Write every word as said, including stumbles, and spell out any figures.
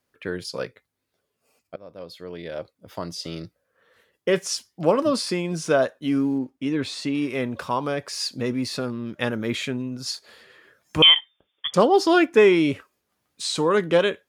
characters. Like, I thought that was really a, a fun scene. It's one of those scenes that you either see in comics, maybe some animations, but it's almost like they sort of get it